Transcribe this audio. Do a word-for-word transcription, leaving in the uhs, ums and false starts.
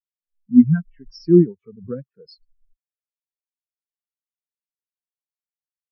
We have Trix cereal for the breakfast.